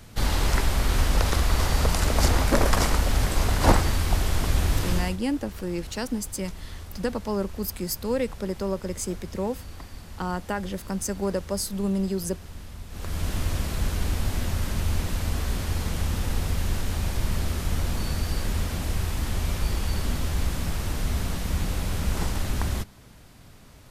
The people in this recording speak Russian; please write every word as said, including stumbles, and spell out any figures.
Иноагентов, и в частности туда попал иркутский историк, политолог Алексей Петров, а также в конце года по суду Минюст за